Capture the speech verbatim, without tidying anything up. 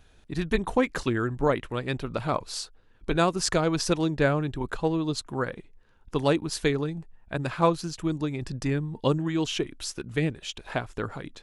It had been quite clear and bright when I entered the house, but now the sky was settling down into a colorless gray, the light was failing, and the houses dwindling into dim, unreal shapes that vanished at half their height.